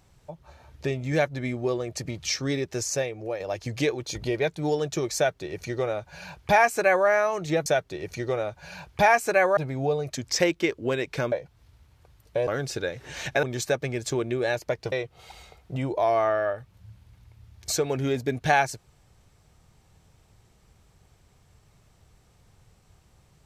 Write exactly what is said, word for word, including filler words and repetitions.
then you have to be willing to be treated the same way. Like, you get what you give. You have to be willing to accept it. If you're going to pass it around, you have to accept it. If you're going to pass it around, to be willing to take it when it comes. And learn today. And when you're stepping into a new aspect of, you are someone who has been passive.